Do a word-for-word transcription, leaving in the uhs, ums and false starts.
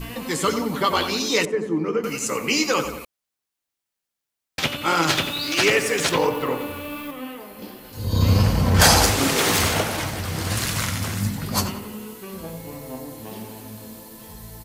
Soy un jabalí y ese es uno de mis sonidos. Ah, y ese es otro.